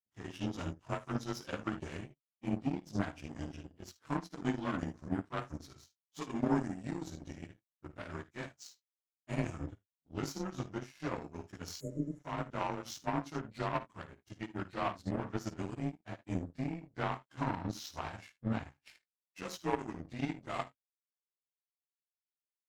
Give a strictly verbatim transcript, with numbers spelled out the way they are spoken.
notifications, and preferences every day, Indeed's matching engine is constantly learning from your preferences, so the more you use Indeed, the better it gets. And listeners of this show will get a seventy-five dollars sponsored job credit to get your jobs more visibility at Indeed.com slash match. Just go to Indeed dot com.